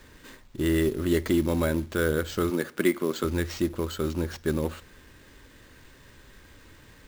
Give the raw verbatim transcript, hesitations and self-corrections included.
і в який момент, що з них приквел, що з них сіквел, що з них спін-офф.